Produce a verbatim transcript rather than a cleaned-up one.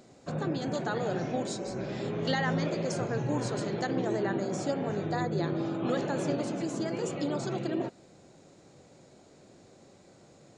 También dotarlo de recursos. Claramente que esos recursos en términos de la medición monetaria no están siendo suficientes y nosotros tenemos